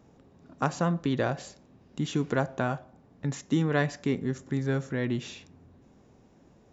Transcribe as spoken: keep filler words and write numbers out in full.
Asam Pedas Tissue Prata and Steamed Rice Cake with Preserved Radish